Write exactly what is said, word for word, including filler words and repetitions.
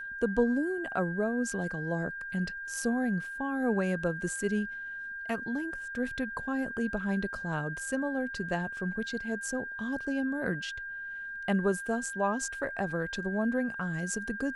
the balloon arose like a lark, and, soaring far away above the city, at length drifted quietly behind a cloud similar to that from which it had so oddly emerged, and was thus lost forever to the wondering eyes of the good